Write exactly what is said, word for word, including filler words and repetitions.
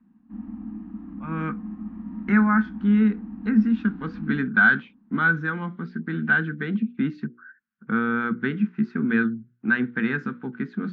Ah, eu acho que existe a possibilidade, mas é uma possibilidade bem difícil, hã, bem difícil mesmo. Na empresa, pouquíssimas